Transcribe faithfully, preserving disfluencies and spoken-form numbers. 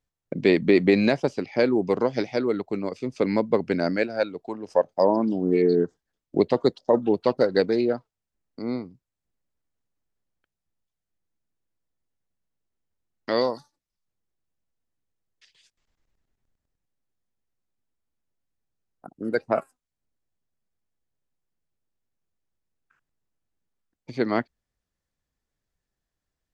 ب... ب... بالنفس الحلو وبالروح الحلوة اللي كنا واقفين في المطبخ بنعملها، اللي كله فرحان و... وطاقة حب وطاقة إيجابية. امم. اه. عندك حق. اتفق معاك.